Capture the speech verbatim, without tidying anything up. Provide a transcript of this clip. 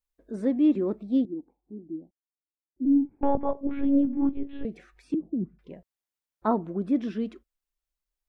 заберет ее к себе. И баба уже не будет жить в психушке, а будет жить